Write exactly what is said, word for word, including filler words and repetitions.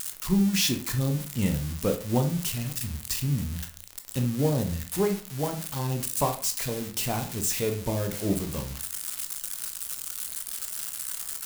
Who should come in but one cat in tune? And one great one-eyed fox-colored cat with his head barred over them.